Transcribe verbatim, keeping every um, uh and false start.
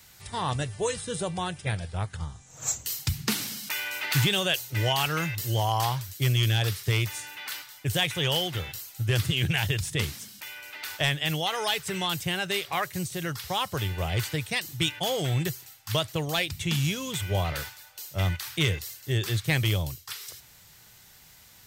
Tom at voices of montana dot com. Did you know that water law in the United States, it's actually older than the United States? And and water rights in Montana, they are considered property rights. They can't be owned, but the right to use water um, is, is, is can be owned.